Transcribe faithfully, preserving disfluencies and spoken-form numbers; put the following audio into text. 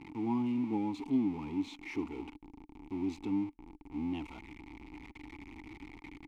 Wine was always sugared, wisdom never.